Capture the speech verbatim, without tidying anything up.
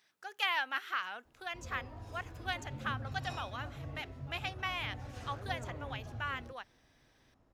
ก็แกมาหาเพื่อนฉันว่าเพื่อนฉันทำแล้วก็จะบอกว่าแบบไม่ให้แม่เอาเพื่อนฉันมาไว้ที่บ้านด้วย